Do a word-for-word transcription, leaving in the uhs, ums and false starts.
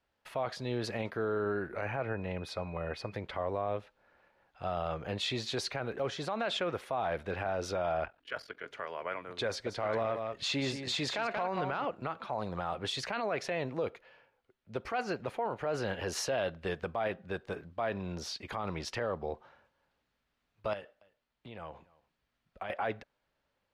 Fox News anchor. I had her name somewhere, something Tarlov. Um, and she's just kind of, oh, she's on that show, The Five, that has uh, Jessica Tarlov. I don't know. Jessica Tarlov. She's, she's, she's kind of calling them out, not calling them out, but she's kind of like saying, look, the president, the former president has said that the Biden, that the Biden's economy is terrible. But, you know, I, I